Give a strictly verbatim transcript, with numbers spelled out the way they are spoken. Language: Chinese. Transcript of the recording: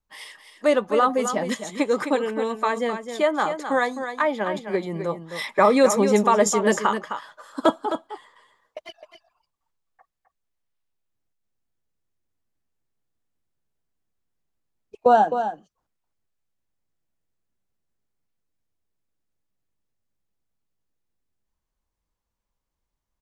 为了不浪费钱的这个过程中，发现天哪，突然爱上了这个运动，然后又重新办了新的卡。惯。